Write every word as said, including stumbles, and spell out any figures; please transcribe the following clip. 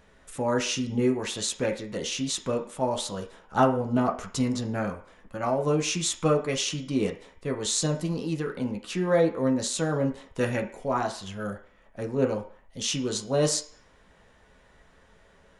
far as she knew or suspected that she spoke falsely, I will not pretend to know. But although she spoke as she did, there was something either in the curate or in the sermon that had quieted her a little, and she was less